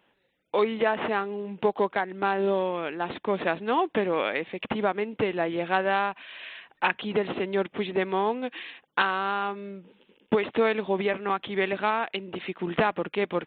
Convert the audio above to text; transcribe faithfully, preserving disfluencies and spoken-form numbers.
hoy ya se han un poco calmado las cosas, ¿no? Pero efectivamente la llegada aquí del señor Puigdemont ha puesto el gobierno aquí belga en dificultad. ¿Por qué? Porque